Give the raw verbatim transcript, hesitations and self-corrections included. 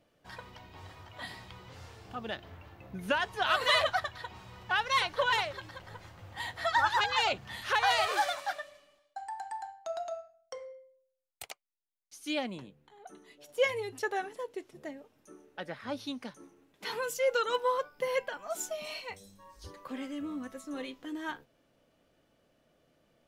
危ない。雑、危ない。危ない、怖い。早い、早い。質屋に。質屋に売っちゃダメだって言ってたよ。あ、じゃあ廃品か。楽しい、泥棒って楽しい。これでもう私も立派な